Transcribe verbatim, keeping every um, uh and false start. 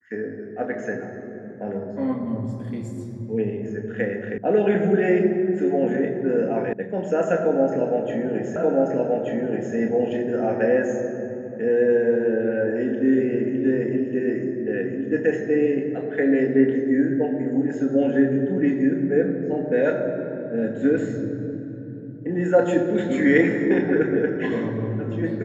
C'est avec celle-là, malheureusement. Oh non, c'est triste. Oui, c'est très, très. Alors il voulait se venger de Arès. Et comme ça, ça commence l'aventure, et ça commence l'aventure, et c'est venger de Arès. Euh, il, est, il, est, il, est, il détestait après les, les, les dieux, donc il voulait se venger de tous les dieux, même son père, euh, Zeus. Il les a tous tués.